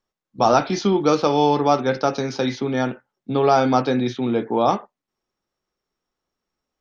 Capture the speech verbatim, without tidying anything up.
Badakizu gauza gogor bat gertatzen zaizunean nola ematen dizun lekua?